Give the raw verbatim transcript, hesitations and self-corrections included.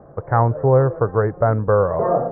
a counselor for Great Bend Borough.